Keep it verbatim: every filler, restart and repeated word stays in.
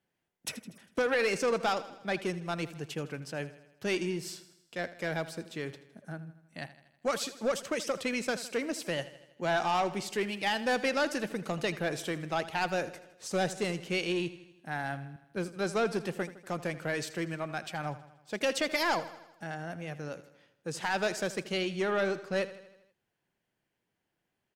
But really, it's all about making money for the children. So please go, go help Saint Jude. Um, yeah. Watch watch twitch.tv slash streamosphere, where I'll be streaming, and there'll be loads of different content creators streaming, like Havoc, Celestian and Kitty. Um, there's, there's loads of different content creators streaming on that channel. So go check it out. Uh, let me have a look. There's Havoc, Celestian Kitty, Euroclip,